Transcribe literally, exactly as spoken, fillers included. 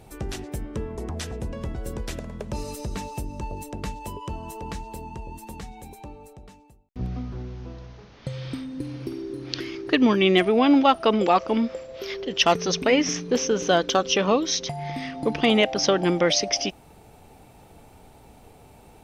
Good morning, everyone. Welcome, welcome to Chotsa's Place. This is uh, Chotsa, your host. We're playing episode number sixty.